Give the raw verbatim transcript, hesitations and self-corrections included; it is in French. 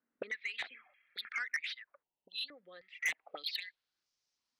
Innovation in partnership. You one step closer.